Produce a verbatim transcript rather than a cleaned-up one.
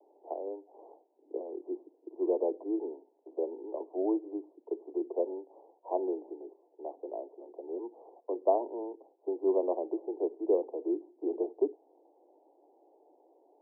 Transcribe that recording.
Teilen äh, sich sogar dagegen wenden, obwohl sie sich dazu bekennen, handeln sie nicht nach den Einzelunternehmen. Und Banken sind sogar noch ein bisschen perfider unterwegs, die unterstützen